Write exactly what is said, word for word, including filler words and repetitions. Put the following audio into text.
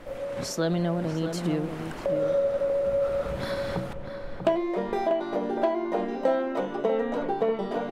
Just let me know what I need to do.